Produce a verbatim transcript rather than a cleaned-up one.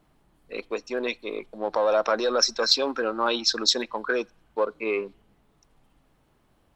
eh, cuestiones que como para paliar la situación, pero no hay soluciones concretas, porque